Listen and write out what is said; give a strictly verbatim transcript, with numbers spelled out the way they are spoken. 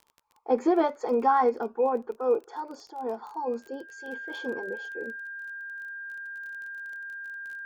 Exhibits and guides aboard the boat tell the story of Hull's deep-sea fishing industry.